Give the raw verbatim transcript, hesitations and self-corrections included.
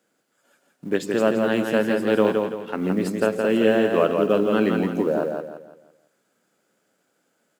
Beste bat nahi izanez gero, administratzailea edo arduraduna limitu behar.